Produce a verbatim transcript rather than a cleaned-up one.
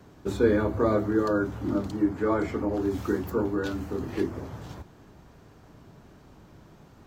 To say how proud we are of you, Josh, and all these great programs for the people.